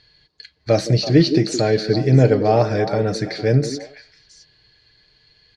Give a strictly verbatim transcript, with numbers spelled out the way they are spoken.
Was nicht wichtig sei für die innere Wahrheit einer Sequenz?